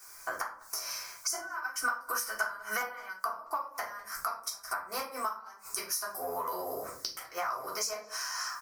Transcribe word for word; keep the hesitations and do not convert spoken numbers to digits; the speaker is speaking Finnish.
Seuraavaksi matkustetaan Venäjän kohteään Kamtšatkan niemimaalle, josta kuuluu ikäviä uutisia.